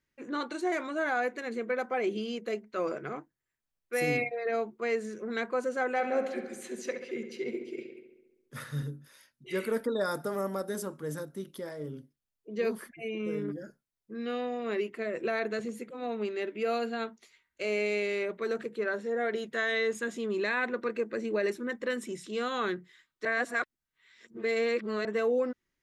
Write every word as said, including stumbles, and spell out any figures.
nosotros habíamos hablado de tener siempre la parejita y todo, ¿no? Sí. Pero pues una cosa es hablar, la otra cosa es ya que llegue. Yo creo que le va a tomar más de sorpresa a ti que a él. Yo Uf, ¿qué te creo, diga? no, Erika, la verdad sí estoy como muy nerviosa. Eh, pues lo que quiero hacer ahorita es asimilarlo, porque pues igual es una transición. Ya sabes, ve, mover de uno